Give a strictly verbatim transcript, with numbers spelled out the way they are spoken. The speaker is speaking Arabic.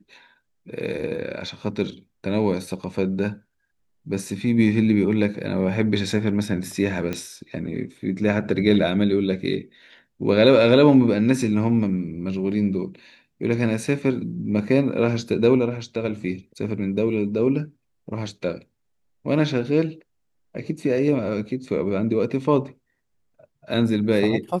آه، عشان خاطر تنوع الثقافات ده. بس في بي في اللي بيقول لك انا ما بحبش اسافر مثلا للسياحه بس، يعني في تلاقي حتى رجال الاعمال يقول لك ايه، وغالبا اغلبهم بيبقى الناس اللي هم مشغولين دول، يقول لك انا اسافر مكان راح أشت... دوله راح اشتغل فيها، اسافر من دوله لدوله راح اشتغل، وانا شغال اكيد في ايام، اكيد في بيبقى عندي وقت فاضي، انزل بقى ساعات ايه.